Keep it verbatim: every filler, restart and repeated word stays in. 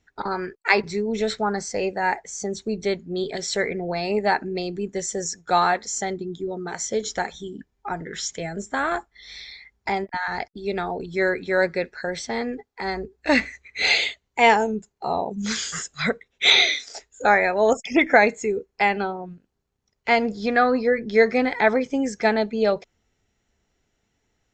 Um, I do just want to say that since we did meet a certain way, that maybe this is God sending you a message that He understands that and that, you know, you're you're a good person and and um sorry. Sorry, I'm almost gonna cry too. And um and you know you're you're gonna everything's gonna be okay.